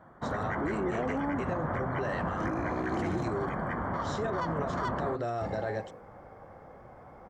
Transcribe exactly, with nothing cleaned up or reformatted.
Sapevo ed è un problema che io, sia quando l'ascoltavo da, da ragazzino,